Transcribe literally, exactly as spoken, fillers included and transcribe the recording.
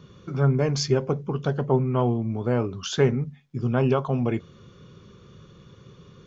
Aquesta tendència pot portar cap a un nou model docent i donar lloc a un veritable